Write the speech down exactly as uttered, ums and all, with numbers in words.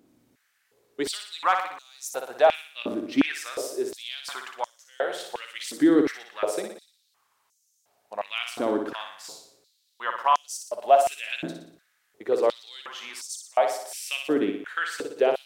We certainly recognize that the death of Jesus is the answer to our prayers for every spiritual blessing. When our last hour comes, we are promised a blessed end because our Lord Jesus Christ suffered a cursed death